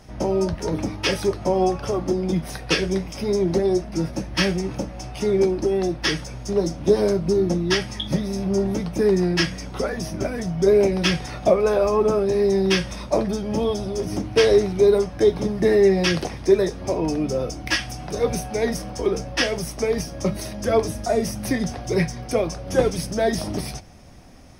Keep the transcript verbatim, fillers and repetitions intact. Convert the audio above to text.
Old boy, that's your own company. Heavy King Records, Heavy King Records. You like, yeah, baby, yeah. Jesus movie daddy, Christ like daddy. I'm like, hold on, yeah. I'm just moving with some things that I'm thinking daddy. They like, hold up. That was nice, hold up, that was nice. Uh, that was iced tea, man. Talk, that was nice.